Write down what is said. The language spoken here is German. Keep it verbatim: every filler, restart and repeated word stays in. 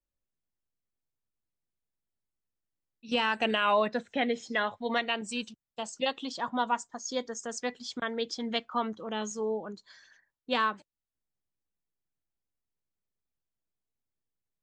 Ja, genau, das kenne ich noch, wo man dann sieht, dass wirklich auch mal was passiert ist, dass wirklich mal ein Mädchen wegkommt oder so. Und ja,